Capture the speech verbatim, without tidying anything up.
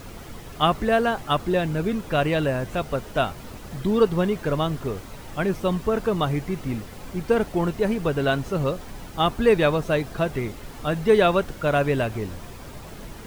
आपल्याला आपल्या नवीन कार्यालयाचा पत्ता, दूरध्वनी क्रमांक आणि संपर्क माहितीतील इतर कोणत्याही बदलांसह आपले व्यावसायिक खाते अद्ययावत करावे लागेल.